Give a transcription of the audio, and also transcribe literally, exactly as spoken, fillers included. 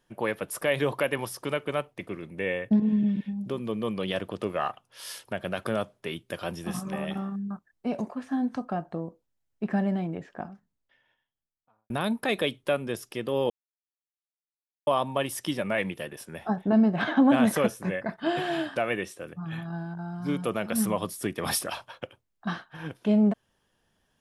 こうやっぱ使えるお金も少なくなってくるんで、うん。どんどんどんどんやることがなんかなくなっていった感じですね。ああ。え、お子さんとかと行かれないんですか？何回か行ったんですけど、あんまり好きじゃないみたいですね。あ、ダメだ。ハマんあ、なそうですね。かったか。ダメでしたね。ずっああ、となんかスマそうなん。ホつついてました。あ、現代